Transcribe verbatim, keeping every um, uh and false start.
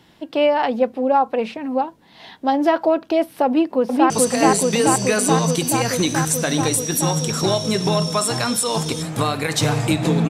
कि ये पूरा ऑपरेशन हुआ। Манзакот के सभी कुछ без газовки, техник старенькой спецовки, хлопнет борт по законцовке, два грача идут.